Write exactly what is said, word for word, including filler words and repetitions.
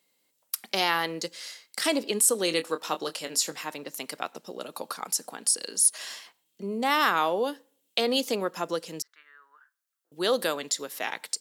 and kind of insulated Republicans from having to think about the political consequences. Now, anything Republicans do will go into effect,